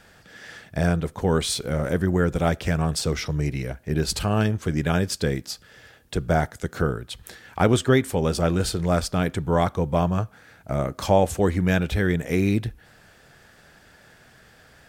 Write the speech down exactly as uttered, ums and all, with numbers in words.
and, of course, uh, everywhere that I can on social media. It is time for the United States to back the Kurds. I was grateful as I listened last night to Barack Obama uh, call for humanitarian aid